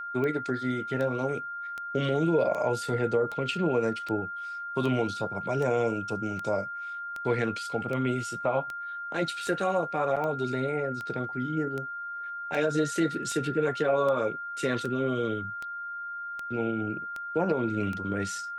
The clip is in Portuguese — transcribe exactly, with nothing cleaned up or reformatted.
doido, porque querendo ou não, o mundo a- ao seu redor continua, né? Tipo, todo mundo tá trabalhando, todo mundo tá correndo pros compromissos e tal. Aí, tipo, você tá lá parado, lendo, tranquilo. Aí, às vezes, você, você fica naquela. Você entra num, num. Não é num limbo, mas.